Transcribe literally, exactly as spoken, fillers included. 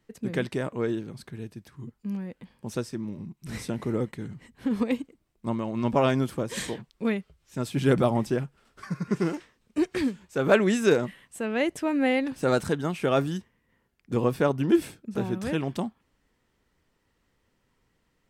Le calcaire, ouais, il y avait un squelette et tout. Ouais. Bon, ça, c'est mon ancien coloc. Euh... oui. Non, mais on en parlera une autre fois, c'est bon. Oui. C'est un sujet à part entière. Ça va, Louise ? Ça va et toi, Maëlle ? Ça va très bien, je suis ravi de refaire du M U F. Bah, ça fait ouais. très longtemps.